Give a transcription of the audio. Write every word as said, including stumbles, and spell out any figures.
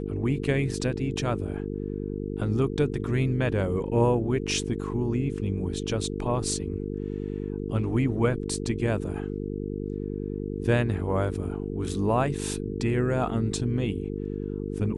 and we gazed at each other, and looked at the green meadow o'er which the cool evening was just passing, and we wept together. Then, however, was life dearer unto me than